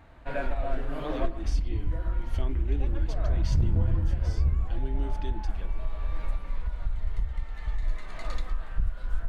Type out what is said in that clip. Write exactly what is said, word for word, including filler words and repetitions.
Earlier this year, we found a really nice place near my office, and we moved in together.